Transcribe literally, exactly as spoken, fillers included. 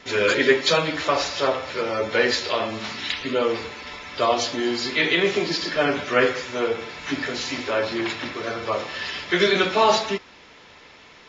The electronic fast trap uh, based on, you know, dance music, anything just to kind of break the preconceived ideas people have about it. Because in the past, people